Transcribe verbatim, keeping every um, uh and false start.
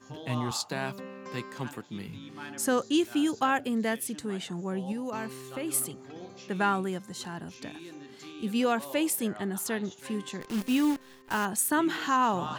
and your staff, they comfort me. So if you are in that situation where you are facing the valley of the shadow of death, if you are facing an uncertain future, if you uh, somehow